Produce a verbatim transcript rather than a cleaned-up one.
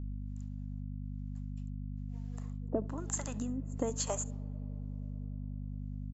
Рапунцель одиннадцатая часть.